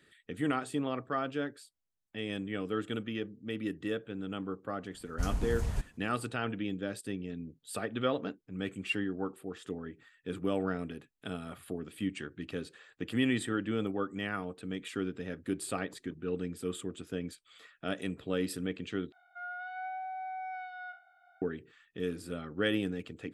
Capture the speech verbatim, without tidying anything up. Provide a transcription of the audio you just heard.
if you're not seeing a lot of projects and, you know, there's going to be a, maybe a dip in the number of projects that are out there, now's the time to be investing in site development and making sure your workforce story is well-rounded uh, for the future, because the communities who are doing the work now to make sure that they have good sites, good buildings, those sorts of things uh, in place, and making sure that is uh, ready and they can take